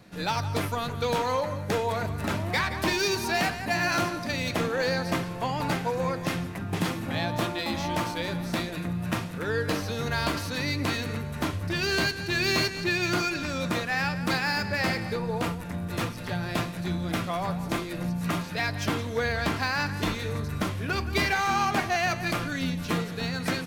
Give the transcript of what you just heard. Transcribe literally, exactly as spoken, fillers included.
Lock the front door, oh boy. Got to sit down, take a rest on the porch. Imagination sets in. Pretty soon I'm singing. Toot, toot, toot, looking out my back door. It's giant doing cartwheels, statue wearing high heels. Look at all the happy creatures dancing.